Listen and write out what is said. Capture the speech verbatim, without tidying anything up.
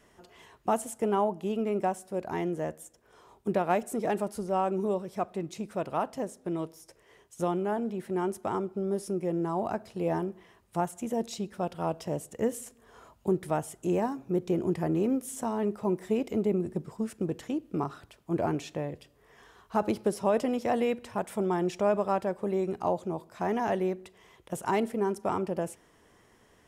was es genau gegen den Gastwirt einsetzt. Und da reicht es nicht einfach zu sagen, ich habe den Chi-Quadrat-Test benutzt, sondern die Finanzbeamten müssen genau erklären, was dieser Chi-Quadrat-Test ist und was er mit den Unternehmenszahlen konkret in dem geprüften Betrieb macht und anstellt. Habe ich bis heute nicht erlebt, hat von meinen Steuerberaterkollegen auch noch keiner erlebt, dass ein Finanzbeamter das